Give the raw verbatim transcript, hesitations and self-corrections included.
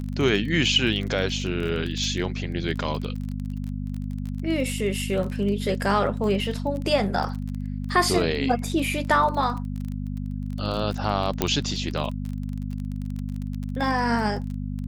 对，浴室应该是使用频率最高的。浴室使用频率最高，然后也是通电的。它是那个剃须刀吗？呃，它不是剃须刀。那